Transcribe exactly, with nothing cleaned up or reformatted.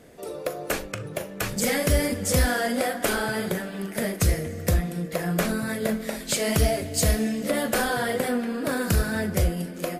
जगज्जालपालं खचत्कण्ठमालं शरच्चन्द्रबालं महादैत्य